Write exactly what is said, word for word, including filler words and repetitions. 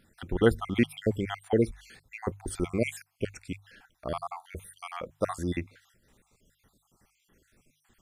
туризма, лично от Young Forest имат по седемнайсет точки а, в а, тази